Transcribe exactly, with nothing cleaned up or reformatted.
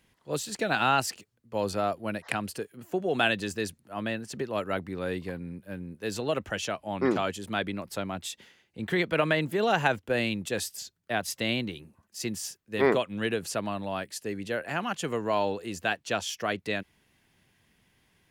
Well, I was just going to ask, Bozza, when it comes to football managers, there's, I mean, it's a bit like rugby league and, and there's a lot of pressure on mm. coaches, maybe not so much in cricket. But, I mean, Villa have been just outstanding since they've mm. gotten rid of someone like Stevie Gerrard. How much of a role is that just straight down?